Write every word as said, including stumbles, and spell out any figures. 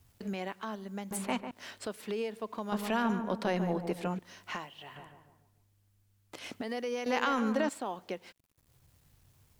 ett mer allmänt sätt så fler får komma fram och ta emot ifrån Herren. Men när det gäller andra saker,